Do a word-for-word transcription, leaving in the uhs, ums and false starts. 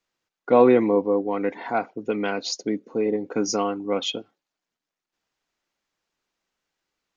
Galyamova wanted half of the match to be played in Kazan, Russia.